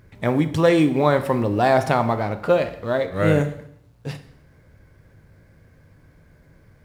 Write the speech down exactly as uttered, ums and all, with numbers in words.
And we played one from the last time I got a cut, right? Right. Yeah.